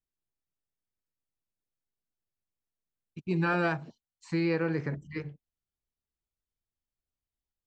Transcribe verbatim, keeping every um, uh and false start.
Y nada, sí, era legendario.